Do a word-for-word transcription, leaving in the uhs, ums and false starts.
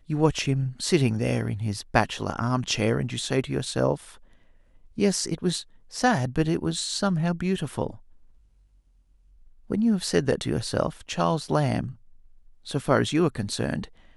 You watch him sitting there in his bachelor armchair, and you say to yourself, yes, it was sad, but it was somehow beautiful. When you have said that to yourself, Charles Lamb, so far as you are concerned,